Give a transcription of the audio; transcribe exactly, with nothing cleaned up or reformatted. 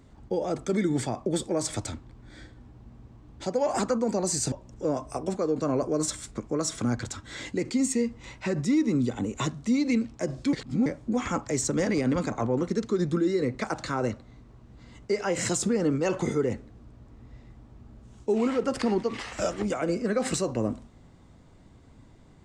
oo aad qabiil ugu faa ugu wala safatan hadaba hadda doonta la sii qofka doonta wala wala safnaa karta laakiin se hadiidin yani hadiidin addu waxaan ay sameeyaan nimankan carbood markii dadkoodii duleeyeen ka adkaadeen ee ay khasbeen meel ku xureen oo waliba dadkan dad yani inaga fursad badan